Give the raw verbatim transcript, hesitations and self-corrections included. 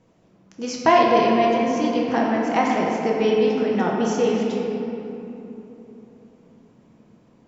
Despite the emergency department's efforts, the baby could not be saved.